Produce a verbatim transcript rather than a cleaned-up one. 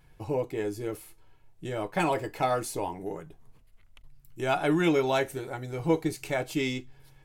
hook as if, you know, kind of like a Cars song would. Yeah, I really like that. I mean, the hook is catchy.